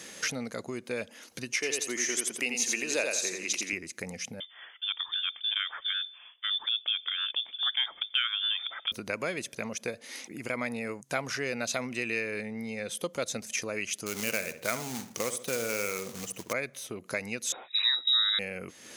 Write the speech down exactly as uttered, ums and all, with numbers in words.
на какую-то предшествующую ступень цивилизации, если верить, конечно. Добавить, потому что и в романе там же на самом деле не сто процентов человечества умирает, там просто наступает конец.